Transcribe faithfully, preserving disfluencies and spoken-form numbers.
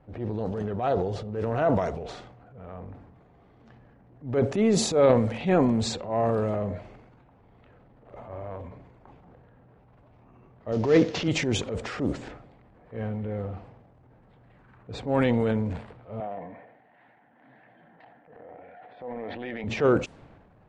People don't bring their Bibles, and they don't have Bibles. Um, but these um, hymns are uh, uh, are great teachers of truth. And uh, this morning, when um, someone was leaving church,